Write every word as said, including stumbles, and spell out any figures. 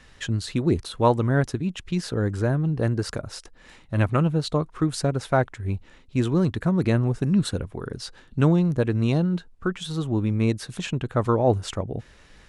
He waits while the merits of each piece are examined and discussed, and if none of his stock proves satisfactory, he is willing to come again with a new set of words, knowing that in the end, purchases will be made sufficient to cover all his trouble.